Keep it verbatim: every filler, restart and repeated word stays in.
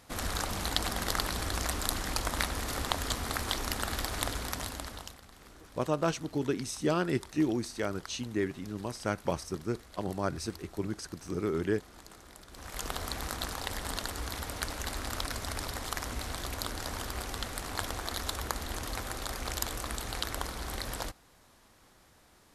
Vatandaş bu konuda isyan etti. O isyanı Çin devleti inanılmaz sert bastırdı. Ama maalesef ekonomik sıkıntıları öyle